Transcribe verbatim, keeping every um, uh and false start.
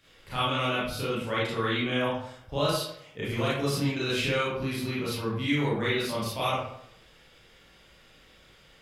Comment on episodes, write to our email. Plus, if you like listening to the show, please leave us a review or rate us on Spotify.